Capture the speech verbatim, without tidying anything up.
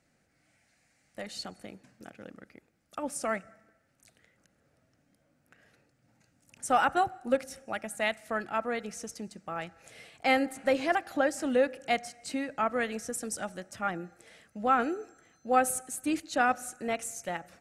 There's something not really working. Oh, sorry. So Apple looked, like I said, for an operating system to buy. And they had a closer look at two operating systems of the time. One was Steve Jobs' Next Step.